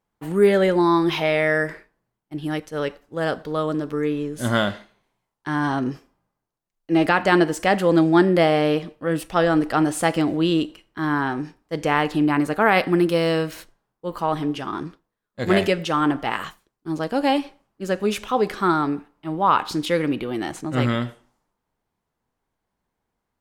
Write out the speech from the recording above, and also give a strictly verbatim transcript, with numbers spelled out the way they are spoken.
really long hair, and he liked to like let it blow in the breeze. Uh-huh. Um, and I got down to the schedule, and then one day, it was probably on the on the second week, um, the dad came down. He's like, "All right, I'm gonna give. We'll call him John. Okay. I'm gonna give John a bath." And I was like, "Okay." He's like, "Well, you should probably come and watch since you're gonna be doing this." And I was mm-hmm. like,